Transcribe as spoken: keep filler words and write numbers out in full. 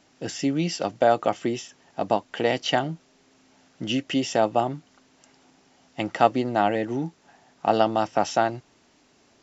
a series of biographies about Claire Chiang G P Selvam and Kavignareru Amallathasan